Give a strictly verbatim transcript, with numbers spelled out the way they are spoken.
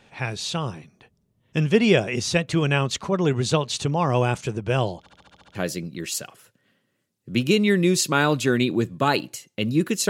has signed. NVIDIA is set to announce quarterly results tomorrow after the bell. Advertising yourself. Begin your new smile journey with Byte, and you could start